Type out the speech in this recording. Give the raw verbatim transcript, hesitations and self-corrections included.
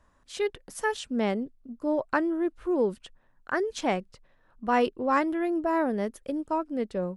Should such men go unreproved, unchecked, by wandering baronets incognito?